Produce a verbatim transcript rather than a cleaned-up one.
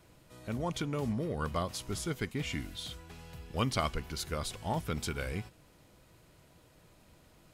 and want to know more about specific issues. One topic discussed often today